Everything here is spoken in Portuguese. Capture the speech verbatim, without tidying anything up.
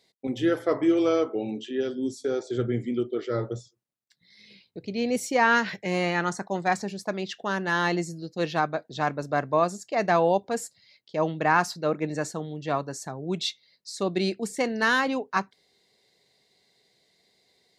Bom dia, Fabiola. Bom dia, Lúcia. Seja bem-vindo, doutor Jarbas. Eu queria iniciar é, a nossa conversa justamente com a análise do doutor Jarbas Barbosa, que é da OPAS, que é um braço da Organização Mundial da Saúde, sobre o cenário atual